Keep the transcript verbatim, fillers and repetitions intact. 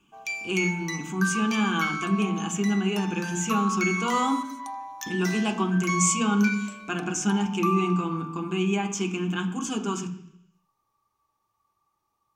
Eh, funciona también haciendo medidas de prevención, sobre todo en lo que es la contención para personas que viven con, con V I H, que en el transcurso de todos estos